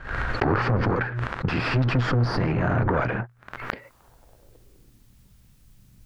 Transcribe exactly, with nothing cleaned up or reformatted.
Por favor, digite sua senha agora.